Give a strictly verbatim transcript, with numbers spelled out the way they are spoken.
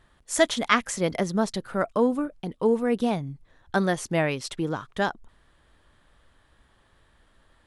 such an accident as must occur over and over again, unless Mary is to be locked up.